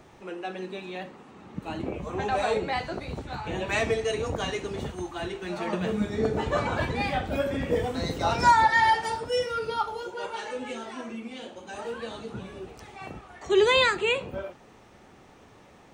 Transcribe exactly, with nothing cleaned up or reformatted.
बंदा मिलके गया काली और वो भाई मैं तो बीच में आ गया मैं मिलकर गया हूं काली कमीशन वो काली पेंट शर्ट में क्या तकबीर अल्लाह अकबर तुम की आंखें खुली हुई है बकायदा उनकी आंखें खुली हुई खुल गई आंखें